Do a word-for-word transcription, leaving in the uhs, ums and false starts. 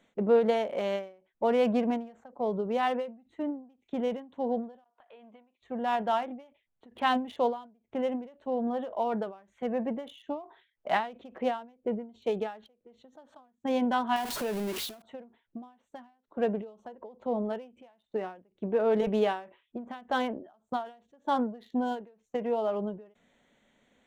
Böyle, eee, oraya girmenin yasak olduğu bir yer ve bütün bitkilerin tohumları hatta endemik türler dâhil ve tükenmiş olan bitkilerin bile tohumları orada var. Sebebi de şu: Eğer ki kıyamet dediğimiz şey gerçekleşirse sonrasında yeniden hayat kurabilmek için atıyorum Mars'ta hayat kurabiliyor olsaydık o tohumlara ihtiyaç duyardık gibi öyle bir yer. İnternetten aslında araştırırsan dışını gösteriyorlar onu göre